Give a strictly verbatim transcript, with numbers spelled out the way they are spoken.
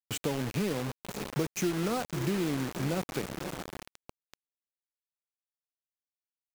stone him, but you're not doing nothing.